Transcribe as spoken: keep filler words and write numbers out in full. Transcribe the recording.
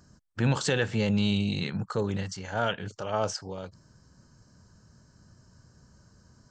بمختلف يعني مكوناتها، الألتراس